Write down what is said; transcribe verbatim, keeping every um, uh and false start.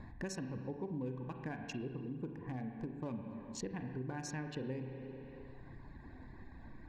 Các sản phẩm ô cốp mới của Bắc Kạn chủ yếu thuộc lĩnh vực hàng thực phẩm, xếp hạng từ ba sao trở lên.